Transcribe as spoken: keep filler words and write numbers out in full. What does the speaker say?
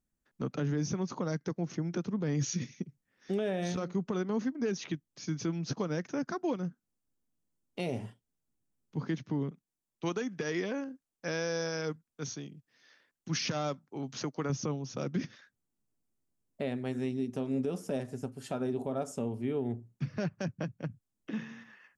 Não, às vezes você não se conecta com o filme, tá tudo bem, sim. É. Só que o problema é um filme desses, que se você não se conecta, acabou, né? É. Porque, tipo, toda a ideia é, assim, puxar o seu coração, sabe? É, mas aí então não deu certo essa puxada aí do coração, viu?